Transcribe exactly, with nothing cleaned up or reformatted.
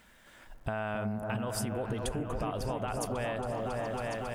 Um, and obviously what they talk about as well, that's where, where, where